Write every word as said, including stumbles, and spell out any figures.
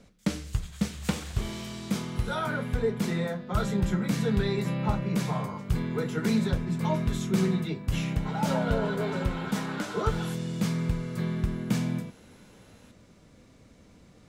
Zara Phillips here, passing Theresa May's puppy farm, where Theresa is off to swim in a ditch. Whoops!